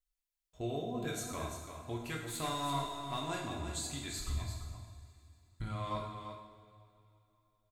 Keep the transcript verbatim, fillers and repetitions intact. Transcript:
ほうですか。お客さん甘いもの好きですか？いや